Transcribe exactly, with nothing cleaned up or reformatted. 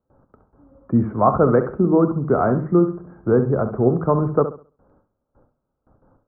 Die schwache Wechselwirkung beeinflusst, welche Atomkerne stabil